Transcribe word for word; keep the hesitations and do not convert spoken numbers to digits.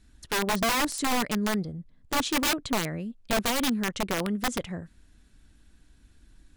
There was no sooner in London than she wrote to Mary, inviting her to go and visit her.